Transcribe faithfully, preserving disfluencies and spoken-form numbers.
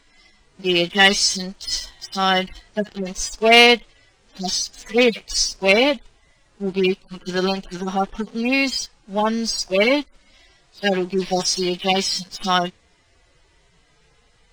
the adjacent side of the length squared plus three x squared will be equal to the length of the hypotenuse, one squared. So it will give us the adjacent side